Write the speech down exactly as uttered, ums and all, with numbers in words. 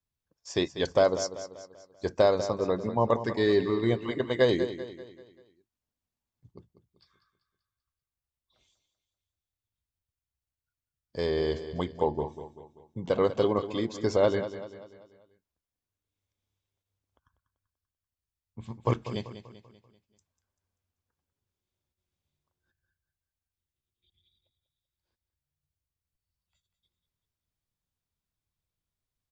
Sí, yo estaba, pens- yo estaba pensando lo mismo, aparte que Luis Enrique me cae bien. Eh, muy poco. De repente algunos clips que salen. ¿Por qué?